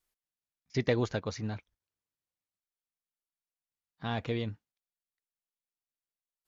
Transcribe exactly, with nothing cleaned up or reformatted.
Si te gusta cocinar. Ah, qué bien.